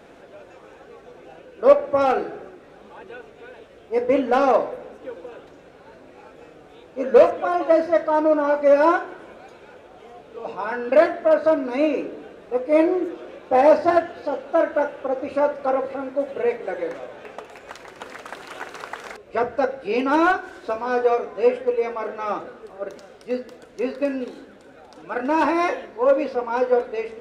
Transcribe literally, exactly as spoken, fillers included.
लोकपाल ये बिल लाओ कि लोकपाल जैसे कानून आ गया तो हंड्रेड परसेंट नहीं लेकिन पैंसठ सत्तर प्रतिशत करप्शन को ब्रेक लगेगा। जब तक जीना समाज और देश के लिए मरना, और जिस जिस दिन मरना है वो भी समाज और देश